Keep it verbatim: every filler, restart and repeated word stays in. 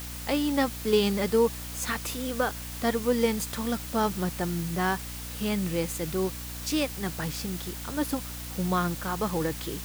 ꯑꯩꯅ ꯄ꯭ꯂꯦꯟ ꯑꯗꯨ ꯁꯥꯊꯤꯕ ꯇꯔꯕꯨꯂꯦꯟꯁ ꯊꯣꯛꯂꯛꯄ ꯃꯇꯝꯗ ꯍꯦꯟ ꯔꯦꯁ꯭ꯠ ꯑꯗꯨ ꯆꯦꯠꯅ ꯄꯥꯏꯁꯤꯟꯈꯤ ꯑꯃꯁꯨꯡ ꯍꯨꯃꯥꯡ ꯀꯥꯕ ꯍꯧꯔꯛꯈꯤ꯫